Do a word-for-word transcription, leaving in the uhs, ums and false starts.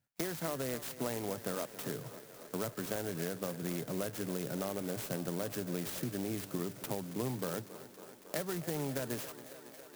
Here's how they explain what they're up to. A representative of the allegedly anonymous and allegedly Sudanese group told Bloomberg, everything that is